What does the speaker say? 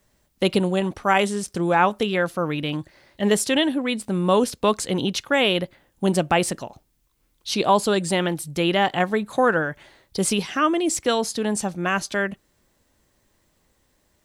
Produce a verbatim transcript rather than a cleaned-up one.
They can win prizes throughout the year for reading, and the student who reads the most books in each grade wins a bicycle. She also examines data every quarter to see how many skills students have mastered